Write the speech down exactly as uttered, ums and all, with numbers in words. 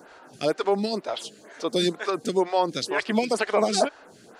Ale to był montaż. To, to, nie, to, to był montaż. Jaki montaż, jak to nasz?